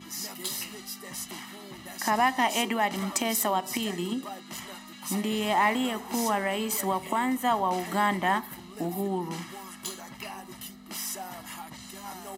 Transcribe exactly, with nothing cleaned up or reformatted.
Kabaka Edward Mutesa wa pili ndiye aliyekuwa rais wa kwanza wa Uganda uhuru.